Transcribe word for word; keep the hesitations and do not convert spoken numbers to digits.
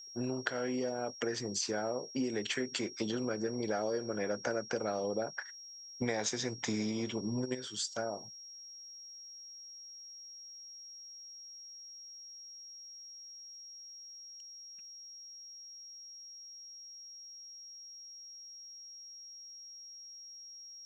nunca había presenciado y el hecho de que ellos me hayan mirado de manera tan aterradora me hace sentir muy asustado.